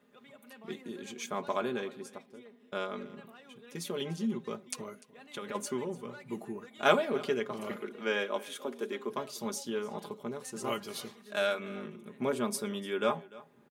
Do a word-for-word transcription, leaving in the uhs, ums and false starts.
Et je, je fais un parallèle avec les startups. Euh, t'es sur LinkedIn ou pas ? Ouais. Tu regardes souvent ou pas ? Beaucoup, ouais. Ah ouais, ok, d'accord, ouais. Très cool. Mais, en plus, je crois que t'as des copains qui sont aussi euh, entrepreneurs, c'est ça ? Ouais, bien sûr. Euh, donc moi, je viens de ce milieu-là.